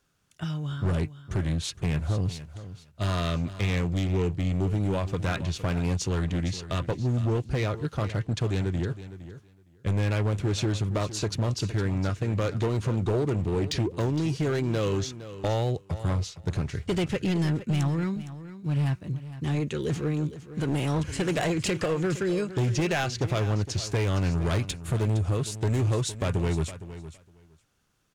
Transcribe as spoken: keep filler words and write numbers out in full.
Oh, wow. Write, wow. produce, and host. Um, and we will be moving you off of that and just finding ancillary duties. Uh, but we will pay out your contract until the end of the year. And then I went through a series of about six months of hearing nothing but going from Golden Boy to only hearing no's all across the country. Did they put you in the mailroom? What happened? Now you're delivering the mail to the guy who took over for you? They did ask if I wanted to stay on and write for the new host. The new host, by the way, was